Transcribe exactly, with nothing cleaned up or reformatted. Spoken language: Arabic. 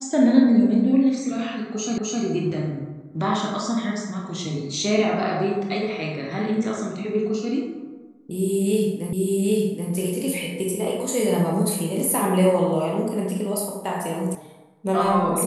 حاسة إن أنا اليومين دول نفسي رايحة للكشري كشري جدًا، باعشق أصلًا حاجة اسمها كشري، شارع بقى، بيت، أي حاجة. هل أنتِ أصلًا بتحبي الكشري؟ ايه ده ايه ده انت جيتيلي في حتتي. لا الكشري ده انا بموت فيه، ده لسه عاملاه والله. انا ممكن اديكي الوصفه بتاعتي لو انت. ده انا آه،